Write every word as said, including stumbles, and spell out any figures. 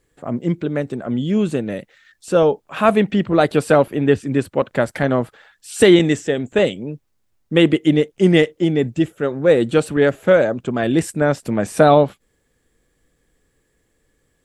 I'm implementing, I'm using it. So having people like yourself in this in this podcast kind of saying the same thing, maybe in a in a in a different way, just reaffirm to my listeners, to myself,